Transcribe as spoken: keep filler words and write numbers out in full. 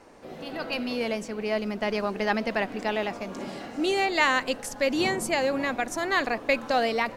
¿Qué es lo que mide la inseguridad alimentaria concretamente para explicarle a la gente? Mide la experiencia de una persona al respecto de la